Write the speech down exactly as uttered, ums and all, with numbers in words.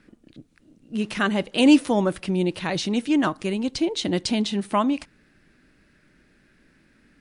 you can't have any form of communication if you're not getting attention, attention from your